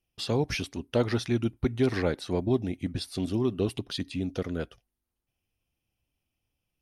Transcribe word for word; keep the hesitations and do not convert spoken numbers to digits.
Сообществу также следует поддержать свободный и без цензуры доступ к сети Интернет.